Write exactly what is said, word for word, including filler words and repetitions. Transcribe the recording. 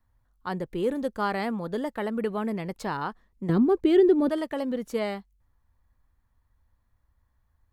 அந்த பேருந்துக்காரன் முதல்ல கிளம்பிடுவான்னு நினைச்சா, நம்ம பேருந்து முதல்ல கிளம்பிருச்சே.